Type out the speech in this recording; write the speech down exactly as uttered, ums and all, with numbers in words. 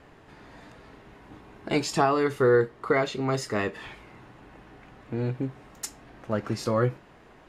Thanks, Tyler, for crashing my Skype. Mm-hmm. Likely story.